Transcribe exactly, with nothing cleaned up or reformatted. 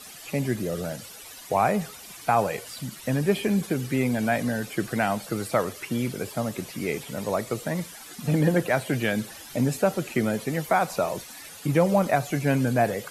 change your deodorant. Why? Phthalates. In addition to being a nightmare to pronounce because they start with P, but they sound like a T H. I never like those things. They mimic estrogen, and this stuff accumulates in your fat cells. You don't want estrogen mimetics